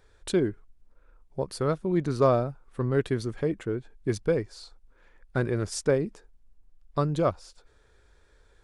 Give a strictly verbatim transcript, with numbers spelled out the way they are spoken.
two. Whatsoever we desire from motives of hatred is base, and in a state unjust.